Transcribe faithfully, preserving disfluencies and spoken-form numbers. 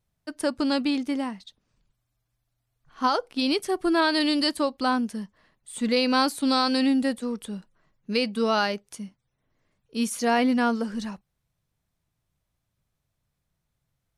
tapınabildiler. Halk yeni tapınağın önünde toplandı. Süleyman sunağın önünde durdu ve dua etti. İsrail'in Allah'ı Rab,